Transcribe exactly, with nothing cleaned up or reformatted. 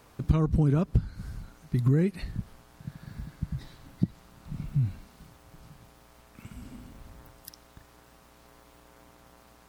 the PowerPoint up. Be great.